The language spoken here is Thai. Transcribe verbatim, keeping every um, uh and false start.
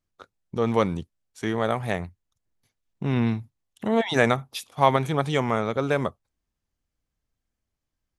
โดนบ่นอีกซื้อมาต้องแพงอืมไม่มีอะไรเนาะพอมันขึ้นมัธยมมาแล้วก็เริ่มแบบ